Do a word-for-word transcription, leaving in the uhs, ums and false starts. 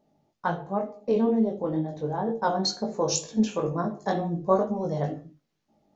El port era una llacuna natural abans que fos transformat en un port modern.